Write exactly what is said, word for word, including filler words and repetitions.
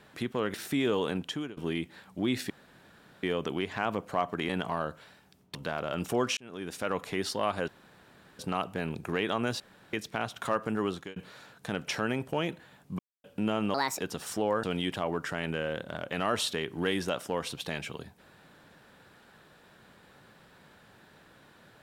People are feel intuitively, we feel that we have a property in our data. Unfortunately, the federal case law has not been great on this. It's past. Carpenter was a good kind of turning point, but nonetheless, it's a floor. So in Utah, we're trying to, uh, in our state, raise that floor substantially.